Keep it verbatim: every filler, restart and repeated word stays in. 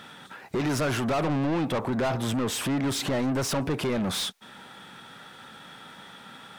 Eles ajudaram muito a cuidar dos meus filhos que ainda são pequenos.